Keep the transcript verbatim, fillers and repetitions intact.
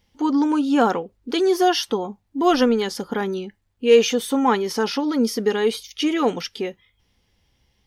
Подлому Яру? Да ни за что. Боже, меня сохрани. Я еще с ума не сошел и не собираюсь в черемушке.